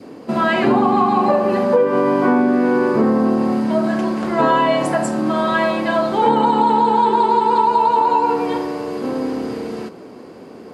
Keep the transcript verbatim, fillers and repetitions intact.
My own, a little prize that's mine alone.